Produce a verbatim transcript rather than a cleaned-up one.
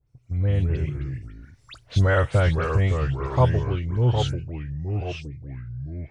mandated. As a matter of fact, I think probably most